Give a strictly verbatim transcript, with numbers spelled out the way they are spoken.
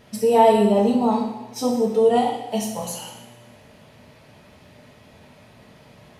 y Aida Limón, su futura esposa.